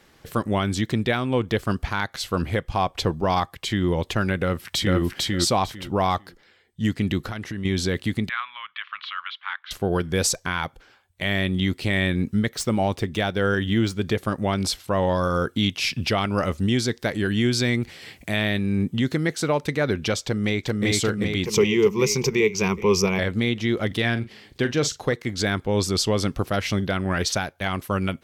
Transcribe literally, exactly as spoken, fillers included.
different ones. You can download different packs from hip hop to rock to alternative to, to soft to, rock. To, you can do country music. You can download different service packs for this app, and you can mix them all together, use the different ones for each genre of music that you're using, and you can mix it all together just to make to make certain beats. So you have listened to the examples that I have made you. Again, they're just quick examples. This wasn't professionally done where I sat down for an